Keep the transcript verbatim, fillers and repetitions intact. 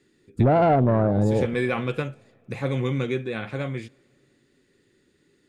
لا ما يعني. السوشيال ميديا دي عامه، دي حاجه مهمه جدا، يعني حاجه مش